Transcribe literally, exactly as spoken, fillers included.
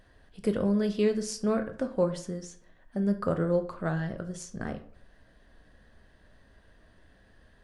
He could only hear the snort of the horses and the guttural cry of a snipe.